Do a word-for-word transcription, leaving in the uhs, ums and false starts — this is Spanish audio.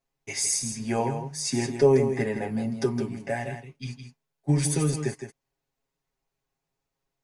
recibió cierto entrenamiento militar y cursos de